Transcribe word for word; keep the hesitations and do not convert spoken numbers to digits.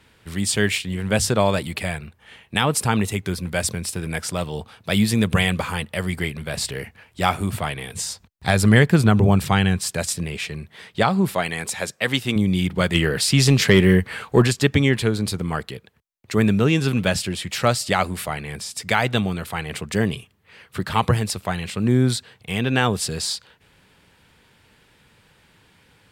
You've researched and you've invested all that you can. Now it's time to take those investments to the next level by using the brand behind every great investor, Yahoo Finance. As America's number one finance destination, Yahoo Finance has everything you need, whether you're a seasoned trader or just dipping your toes into the market. Join the millions of investors who trust Yahoo Finance to guide them on their financial journey. For comprehensive financial news and analysis,